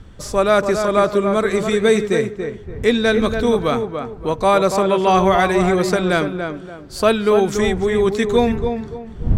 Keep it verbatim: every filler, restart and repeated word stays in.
الصلاة صلاة المرء في بيته إلا المكتوبة. وقال صلى الله عليه وسلم: صلوا في بيوتكم